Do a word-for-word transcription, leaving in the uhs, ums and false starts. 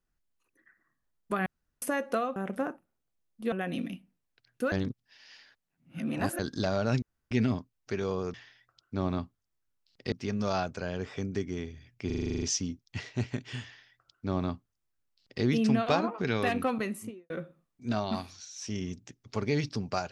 Bueno, me gusta de todo, la verdad. Yo el anime. ¿Tú? Ay, ah, ¿Geminas? la verdad que no, pero no, no. Eh, tiendo a atraer gente que, que sí. No, no. He Y visto un par, no te pero han convencido. no, sí, t- porque he visto un par.